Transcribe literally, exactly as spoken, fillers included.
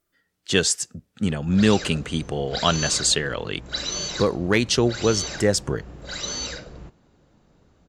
just, you know, milking people unnecessarily. But Rachel was desperate.